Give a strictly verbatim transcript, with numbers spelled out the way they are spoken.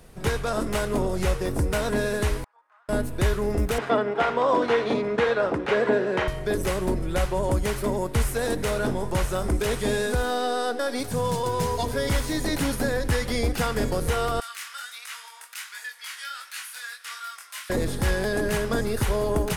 ببن منو یادت نره برون بخن غمای این دلم بره بذارون لبای تو دوست دارم و بازم بگه نه نبی تو آخه یه چیزی تو زندگی کمه بازم عشق منی خوب